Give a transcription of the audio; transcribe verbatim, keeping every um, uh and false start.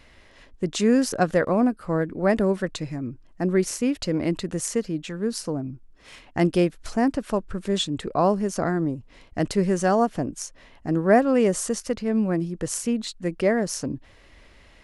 The Jews of their own accord went over to him, and received him into the city Jerusalem, and gave plentiful provision to all his army, and to his elephants, and readily assisted him when he besieged the garrison.